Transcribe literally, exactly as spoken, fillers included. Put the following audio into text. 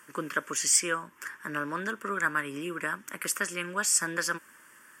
En contraposició, en el món del programari lliure, aquestes llengües s'han desenvolupat